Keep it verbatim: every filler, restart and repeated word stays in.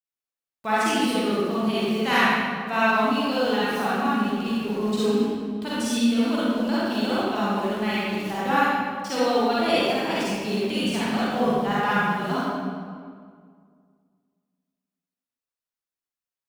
Quá trình chuyển đổi không hề dễ dàng và có nguy cơ làm xói mòn niềm tin của công chúng. Thậm chí nếu nguồn cung cấp khí đốt vào mùa đông này bị gián đoạn, châu Âu có thể sẽ phải chứng kiến tình trạng bất ổn gia tăng nữa.